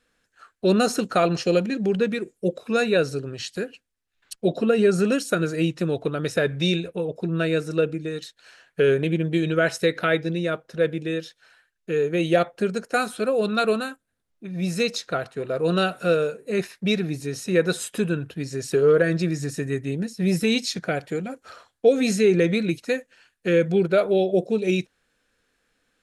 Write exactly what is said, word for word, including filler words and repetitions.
O nasıl kalmış olabilir? Burada bir okula yazılmıştır. Okula yazılırsanız, eğitim okuluna, mesela dil okuluna yazılabilir, e, ne bileyim bir üniversite kaydını yaptırabilir. E, ve yaptırdıktan sonra onlar ona vize çıkartıyorlar. Ona e, F bir vizesi ya da student vizesi, öğrenci vizesi dediğimiz vizeyi çıkartıyorlar. O vizeyle birlikte e, burada o okul eğitim